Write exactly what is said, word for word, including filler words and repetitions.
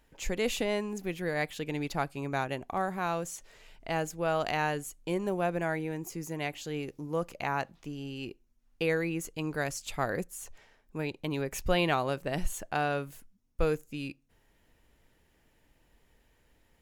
traditions, which we're actually going to be talking about in our house, as well as in the webinar, you and Susan actually look at the Aries ingress charts, and you explain all of this of both the